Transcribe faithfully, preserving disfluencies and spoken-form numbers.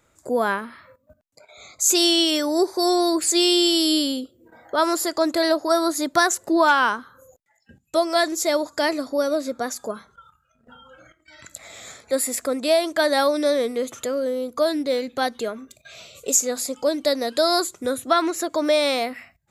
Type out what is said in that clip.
Cuá. Sí, uhu, sí. Vamos a encontrar los huevos de Pascua. Pónganse a buscar los huevos de Pascua. Los escondí en cada uno de nuestro rincón del patio. Y si los encuentran a todos, nos vamos a comer.